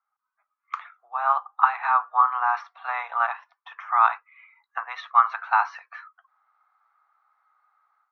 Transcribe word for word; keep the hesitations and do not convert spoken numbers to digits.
Well, I have one last play left to try, and this one's a classic.